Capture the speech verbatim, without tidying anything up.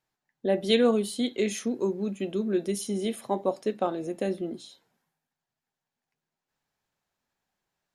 La Biélorussie échoue au bout du double décisif remporté par les États-Unis.